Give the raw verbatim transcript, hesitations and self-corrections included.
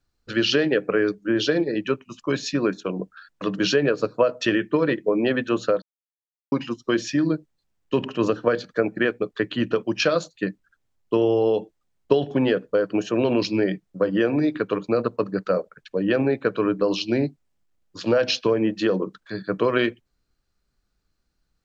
Движение, продвижение идет людской силой все равно. Продвижение, захват территорий, он не ведется будет людской силы. Тот, кто захватит конкретно какие-то участки, то толку нет. Поэтому все равно нужны военные, которых надо подготавливать. Военные, которые должны знать, что они делают, которые